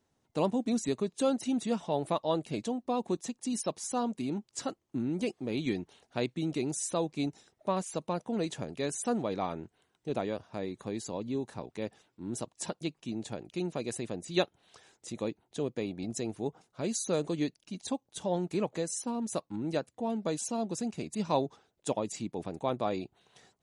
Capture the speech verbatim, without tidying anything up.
特朗普表示佢將簽署一項法案，其中包括斥資十三點七五億美元喺邊境修建八十八公里長嘅新圍欄，呢個大約係佢所要求嘅五十七億建牆經費嘅四分之一。此舉將會避免政府喺上個月結束創紀錄嘅三十五日關閉三個星期之後再次部分關閉。